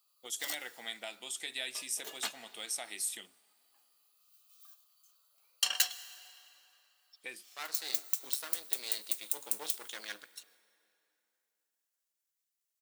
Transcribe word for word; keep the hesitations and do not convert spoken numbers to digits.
¿Vos qué me recomendás? Vos que ya hiciste pues como toda esa gestión. Pues, parce, justamente me identifico con vos porque a mí al principio